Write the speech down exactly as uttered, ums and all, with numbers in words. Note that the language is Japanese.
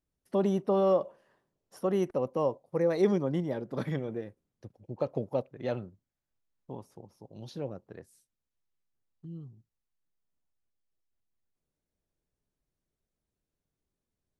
ストリート、ストリートと、これは エム のににあるとかいうので、ここか、ここかってやるの。そうそうそう、面白かったです。うん。